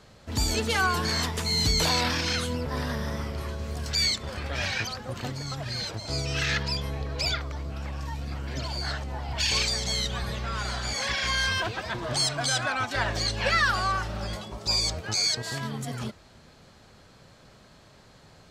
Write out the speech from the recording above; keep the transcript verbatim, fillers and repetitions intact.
谢谢哦。要不要站上线？要啊。